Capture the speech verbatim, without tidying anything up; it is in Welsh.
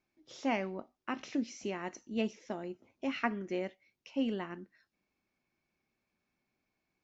Llew, arllwysiad, ieithoedd, ehangdir, ceulan.